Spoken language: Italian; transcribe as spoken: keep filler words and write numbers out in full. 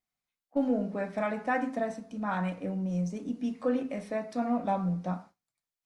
Comunque, fra l'età di tre settimane e un mese i piccoli effettuano la muta.